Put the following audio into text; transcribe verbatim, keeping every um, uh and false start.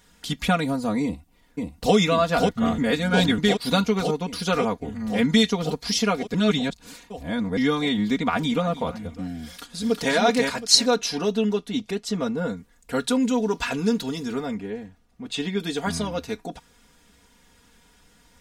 기피하는 현상이 더 일어나지 않을까. 음, 왜냐면 엔비에이 구단 쪽에서도 더, 투자를 더, 하고 음, 엔비에이 쪽에서도 푸시를 하기 때문에 이 년 유형의 일들이 많이 일어날 것 같아요. 음. 그래서 뭐 대학의 가치가 줄어든 것도 있겠지만은 결정적으로 받는 돈이 늘어난 게 뭐 지리교도 이제 활성화가 됐고